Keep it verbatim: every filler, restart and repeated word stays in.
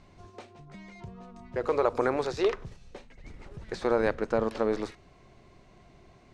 Ya cuando la ponemos así, es hora de apretar otra vez los